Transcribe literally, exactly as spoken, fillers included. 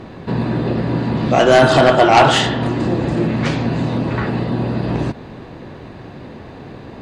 بعد أن خلق العرش